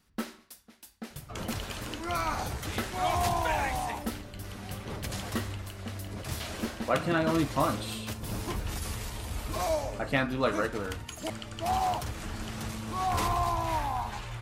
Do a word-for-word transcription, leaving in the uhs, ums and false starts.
Why can't I only punch? I can't do like regular.